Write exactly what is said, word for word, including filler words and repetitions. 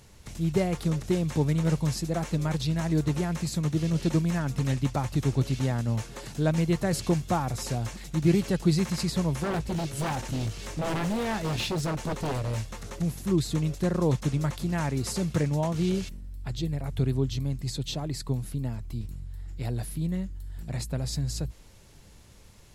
Idee che un tempo venivano considerate marginali o devianti sono divenute dominanti nel dibattito quotidiano. La medietà è scomparsa, i diritti acquisiti si sono volatilizzati, l'ironia è ascesa al potere. Un flusso ininterrotto di macchinari sempre nuovi ha generato rivolgimenti sociali sconfinati e alla fine resta la sensazione